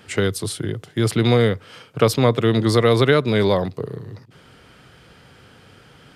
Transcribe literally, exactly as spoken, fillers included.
включается свет. Если мы рассматриваем газоразрядные лампы,